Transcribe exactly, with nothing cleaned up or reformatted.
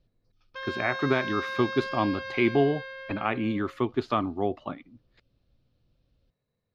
Because after that, you're focused on the table, and that is you're focused on role-playing.